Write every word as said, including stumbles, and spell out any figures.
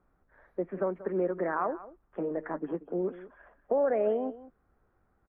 Decisão de primeiro grau, que ainda cabe recurso, porém,